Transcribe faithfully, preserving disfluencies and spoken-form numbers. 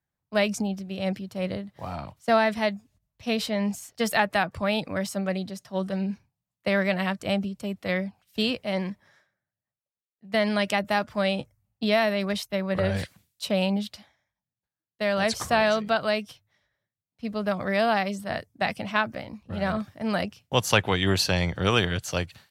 legs need to be amputated. Wow. So I've had patients just at that point where somebody just told them they were going to have to amputate their feet. And then like at that point, yeah, they wish they would have right. changed their That's lifestyle. Crazy. But like people don't realize that that can happen, right. you know? And like, well, it's like what you were saying earlier. It's like